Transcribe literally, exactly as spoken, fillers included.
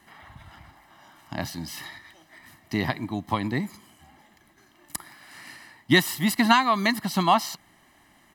Jeg synes, det er en god pointe, ikke? Yes, vi skal snakke om mennesker som os.